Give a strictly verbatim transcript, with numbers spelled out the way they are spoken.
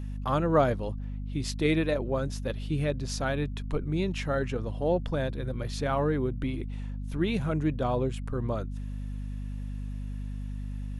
On arrival, he stated at once that he had decided to put me in charge of the whole plant and that my salary would be three hundred dollars per month.